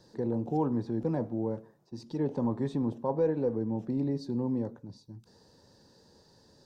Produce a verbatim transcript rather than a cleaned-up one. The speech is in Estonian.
kel on kuulmis- või kõnepuue, siis kirjuta oma küsimus paberile või mobiili sõnumiaknasse.